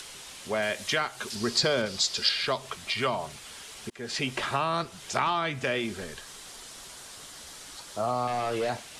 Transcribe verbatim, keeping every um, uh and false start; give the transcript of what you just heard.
where Jack returns to shock John because he can't die, David. Oh, uh, yeah.